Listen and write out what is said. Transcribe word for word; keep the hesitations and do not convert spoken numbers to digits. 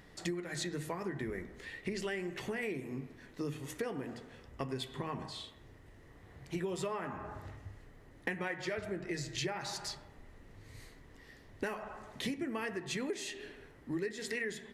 Do what I see the Father doing. He's laying claim to the fulfillment of this promise. He goes on, and my judgment is just. Now, keep in mind the Jewish religious leaders